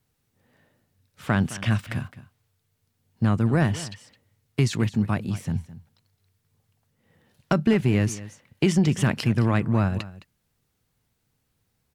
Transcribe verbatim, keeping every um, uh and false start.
Franz Kafka. Now the rest is written by Ethan. Oblivious isn't exactly the right word.